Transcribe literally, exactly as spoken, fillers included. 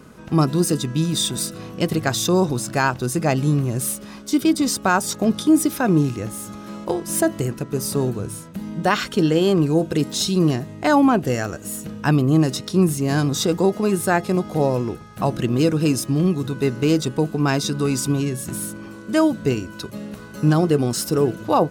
Uma dúzia de bichos, entre cachorros, gatos e galinhas, divide espaço com quinze famílias, ou setenta pessoas. Darklene, ou Pretinha, é uma delas. A menina de quinze anos chegou com Isaac no colo. Ao primeiro resmungo do bebê de pouco mais de dois meses, deu o peito. Não demonstrou qualquer